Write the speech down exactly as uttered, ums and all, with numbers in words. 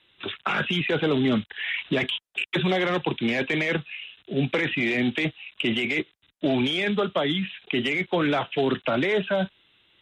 Pues así se hace la unión. Y aquí es una gran oportunidad de tener un presidente que llegue uniendo al país, que llegue con la fortaleza